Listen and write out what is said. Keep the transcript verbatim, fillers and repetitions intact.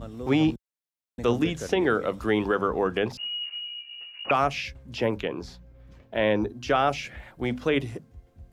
We, the lead singer of Green River Ordinance, Josh Jenkins. And Josh, we played